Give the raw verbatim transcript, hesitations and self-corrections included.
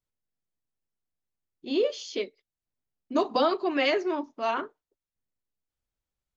Ixi, no banco mesmo, lá?